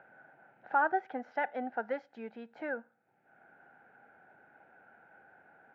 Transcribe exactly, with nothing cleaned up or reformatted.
Fathers can step in for this duty too.